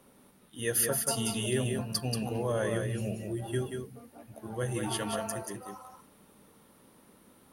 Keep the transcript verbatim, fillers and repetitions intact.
yafatiriye umutungo wayo mu buryo bwubahirije amategeko